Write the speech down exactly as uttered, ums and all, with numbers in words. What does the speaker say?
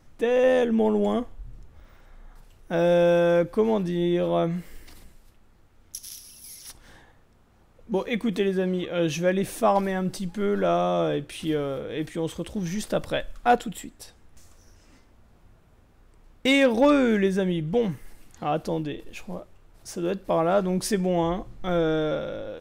tellement loin. Euh, comment dire? Bon, écoutez les amis, euh, je vais aller farmer un petit peu là, et puis, euh, et puis on se retrouve juste après. À tout de suite. Heureux les amis. Bon, alors, attendez, je crois ça doit être par là, donc c'est bon, hein. Euh,